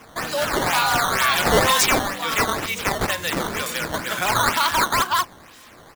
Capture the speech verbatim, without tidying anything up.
多多请问有些飞机餐的有没有没有没有？